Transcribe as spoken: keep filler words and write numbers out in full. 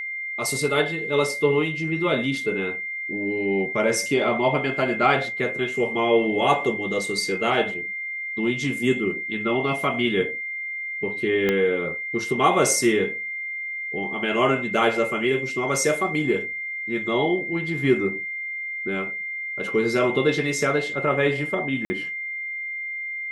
A sociedade ela se tornou individualista, né? O, parece que a nova mentalidade quer transformar o átomo da sociedade no indivíduo e não na família, porque costumava ser a menor unidade da família costumava ser a família e não o indivíduo, né? As coisas eram todas gerenciadas através de famílias.